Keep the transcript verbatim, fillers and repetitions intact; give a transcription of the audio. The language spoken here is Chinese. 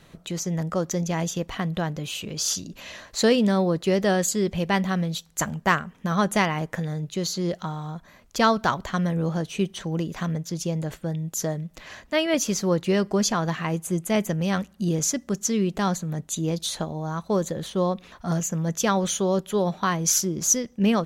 就是能够增加一些判断的学习。所以呢，我觉得是陪伴他们长大，然后再来可能就是呃教导他们如何去处理他们之间的纷争。那因为其实我觉得国小的孩子再怎么样也是不至于到什么结仇啊，或者说呃什么教唆做坏事，是没有